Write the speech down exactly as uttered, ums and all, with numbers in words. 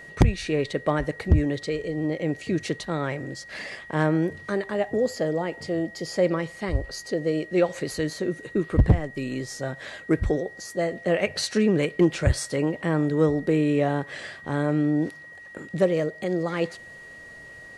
appreciated by the community in, in future times. Um, and I'd also like to, to say my thanks to the, the officers who've, who prepared these uh, reports. They're, they're extremely interesting and will be uh, um, very enlightening.